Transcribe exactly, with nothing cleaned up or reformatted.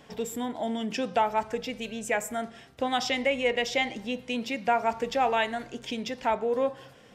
Ordusunun onuncu dağatıcı diviziyasının Tonaşəndə yerləşən yeddinci dağatıcı alayının ikinci taboru